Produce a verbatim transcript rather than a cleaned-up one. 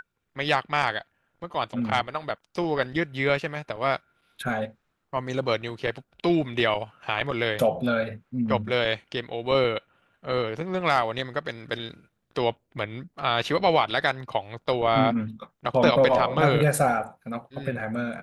ไม่ยากมากอ่ะเมื่อก่อนสงครามมันต้องแบบสู้กันยืดเยื้อใช่ไหมแต่ว่าใช่พอมีระเบิดนิวเคลียร์ปุ๊บตู้มเดียวหายหมดเลยจบเลยจบเลยเกมโอเวอร์เออซึ่งเรื่องราววันนี้มันก็เป็นเป็นตัวเหมือนอ่าชีวประวัติแล้วกันของตัวดร.ออปเพนไฮเมอร์นักวิทยาศาสตร์นักออปเพนไฮเมอร์